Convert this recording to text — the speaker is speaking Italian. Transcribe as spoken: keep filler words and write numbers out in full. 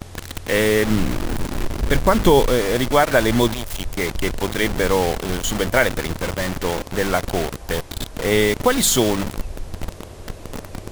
Eh, per quanto eh, riguarda le modifiche che potrebbero eh, subentrare per intervento della Corte, eh, quali sono?